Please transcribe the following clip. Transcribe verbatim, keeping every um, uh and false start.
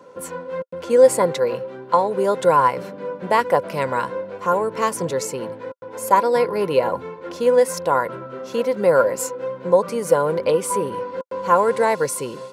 keyless entry, all-wheel drive, backup camera, power passenger seat, satellite radio, keyless start, heated mirrors, multi-zone A C, power driver seat,